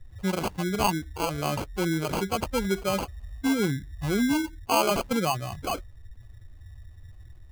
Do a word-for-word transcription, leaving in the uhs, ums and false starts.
correspondran a les universitats públiques i un mínim a les privades.